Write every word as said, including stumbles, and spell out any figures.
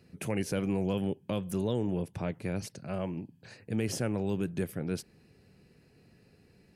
twenty-seven of the Lone Wolf podcast. Um, it may sound a little bit different this